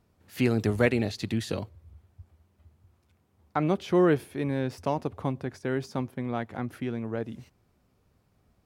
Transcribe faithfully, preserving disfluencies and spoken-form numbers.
feeling the readiness to do so? I'm not sure if in a startup context there is something like I'm feeling ready.